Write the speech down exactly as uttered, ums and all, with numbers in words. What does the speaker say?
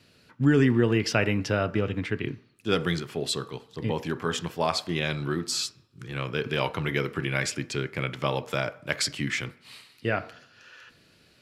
really, really exciting to be able to contribute. That brings it full circle. So both your personal philosophy and Roots, you know, they, they all come together pretty nicely to kind of develop that execution. Yeah.